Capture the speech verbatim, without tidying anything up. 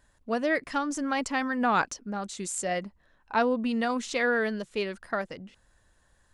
"Whether it comes in my time or not," Malchus said, "I will be no sharer in the fate of Carthage."